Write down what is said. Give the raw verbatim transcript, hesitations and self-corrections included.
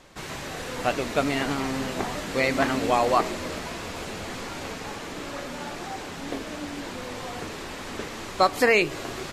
Patog kami ng kuweba ng Wawa. Pops Ray.